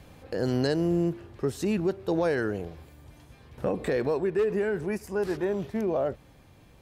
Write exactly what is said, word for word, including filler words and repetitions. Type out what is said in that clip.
and then proceed with the wiring. Okay, what we did here is we slid it into our